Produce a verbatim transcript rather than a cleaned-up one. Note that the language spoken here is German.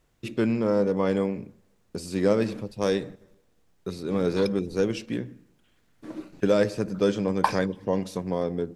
Ich bin äh, der Meinung, es ist egal, welche Partei, das ist immer dasselbe, dasselbe Spiel. Vielleicht hätte Deutschland noch eine kleine Chance, nochmal mit